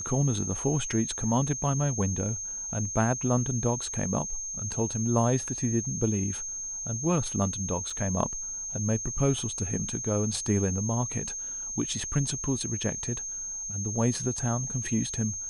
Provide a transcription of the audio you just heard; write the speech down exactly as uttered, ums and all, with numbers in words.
the corners of the four streets commanded by my window, and bad London dogs came up and told him lies that he didn't believe, and worse London dogs came up and made proposals to him to go and steal in the market, which his principles rejected, and the ways of the town confused him,